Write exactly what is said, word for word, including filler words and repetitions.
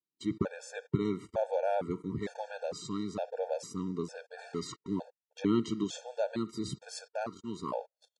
que parecer prévio favorável com recomendações à aprovação das referentes contas diante dos fundamentos explicitados nos autos.